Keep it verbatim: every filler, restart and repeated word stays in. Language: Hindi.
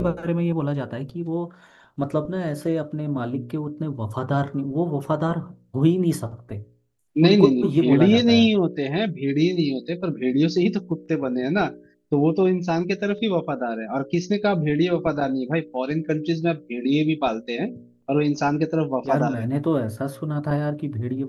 बारे में ये बोला जाता है कि वो मतलब ना ऐसे अपने मालिक के उतने वफादार नहीं, वो वफादार हो ही नहीं सकते। नहीं नहीं उनको नहीं, ये बोला भेड़िए जाता है। नहीं होते हैं, भेड़िए नहीं होते, पर भेड़ियों से ही तो कुत्ते बने हैं ना। तो वो तो इंसान के तरफ ही वफादार है। और किसने कहा भेड़िए वफादार नहीं है? भाई फॉरेन कंट्रीज में अब भेड़िए भी पालते हैं और वो इंसान के तरफ यार वफादार है। मैंने तो ऐसा सुना था यार कि भेड़िए